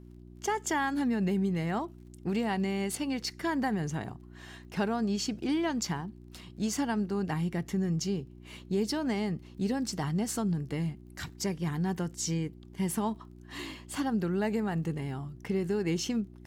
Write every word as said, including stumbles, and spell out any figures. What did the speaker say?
짜잔 하며 내미네요. 우리 아내 생일 축하한다면서요. 결혼 이십일 년 차. 이 사람도 나이가 드는지 예전엔 이런 짓 안 했었는데 갑자기 안 하던 짓 해서 사람 놀라게 만드네요. 그래도 내심